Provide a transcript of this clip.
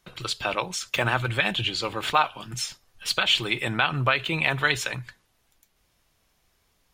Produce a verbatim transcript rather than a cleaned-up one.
Tipless pedals can have advantages over flat ones, especially in mountain biking and racing.